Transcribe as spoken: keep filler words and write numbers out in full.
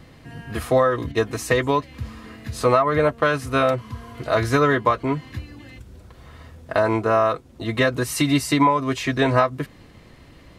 before we get disabled. So now we're gonna press the auxiliary button, and uh, you get the C D C mode, which you didn't have before.